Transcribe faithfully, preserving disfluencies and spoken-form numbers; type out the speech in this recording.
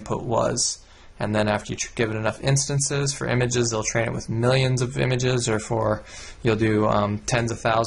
input was. And then after you give it enough instances for images, they'll train it with millions of images, or for you'll do um, tens of thousands